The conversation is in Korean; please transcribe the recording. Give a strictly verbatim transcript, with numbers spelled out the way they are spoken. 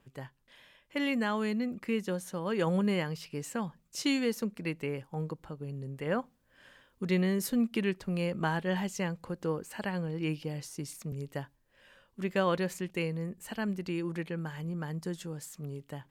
헨리 나우에는 그에 져서 영혼의 양식에서 치유의 손길에 대해 언급하고 있는데요. 우리는 손길을 통해 말을 하지 않고도 사랑을 얘기할 수 있습니다. 우리가 어렸을 때에는 사람들이 우리를 많이 만져주었습니다.